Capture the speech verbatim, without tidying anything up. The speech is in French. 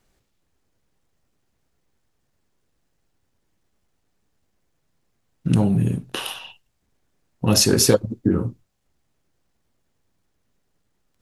Non, mais ouais, c'est c'est ridicule, hein.